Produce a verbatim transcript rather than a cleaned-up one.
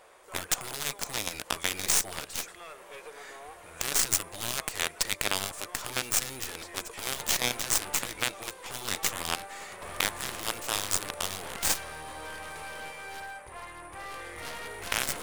are totally clean of any sludge. This is a blockhead taken off a Cummins engine with oil changes and treatment with Polytron every one thousand hours. As a